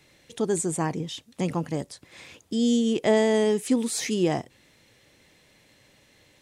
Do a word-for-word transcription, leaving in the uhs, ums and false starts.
todas as áreas, em concreto. E a filosofia